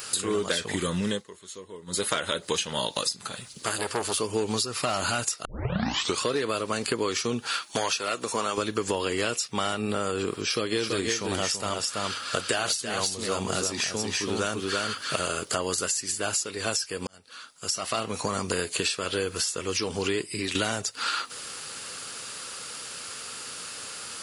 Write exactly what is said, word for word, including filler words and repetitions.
رو در پیرامون پروفسور هرمز فرحت با شما آغاز می‌کنیم. بله پروفسور هرمز فرحت افتخاریه برای من که با ایشون معاشرت بکنم، ولی به واقعیت من شاگرد ایشون هستم هستم و درس می‌آموزم از ایشون. حدوداً دوازده سیزده سالی هست که من سفر می‌کنم به کشور به اصطلاح جمهوری ایرلند.